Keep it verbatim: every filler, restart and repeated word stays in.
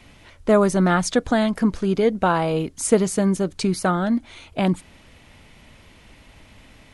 There was a master plan completed by citizens of Tucson, and